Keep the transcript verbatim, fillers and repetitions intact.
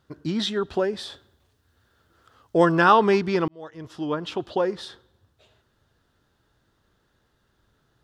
an easier place, or now maybe in a more influential place.